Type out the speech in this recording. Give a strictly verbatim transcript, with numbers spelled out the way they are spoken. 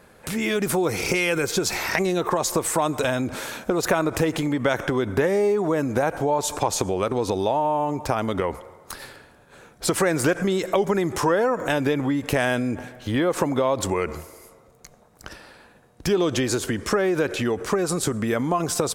Beautiful hair that's just hanging across the front, and it was kind of taking me back to a day when that was possible. That was a long time ago. So friends, let me open in prayer, and then we can hear from God's word. Dear Lord Jesus, we pray that your presence would be amongst us